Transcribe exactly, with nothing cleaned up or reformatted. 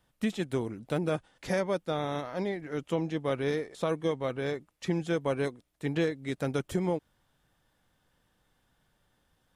digital tanda kebata ani chomji bare sargo bare timje bare tinde gi tanda tumo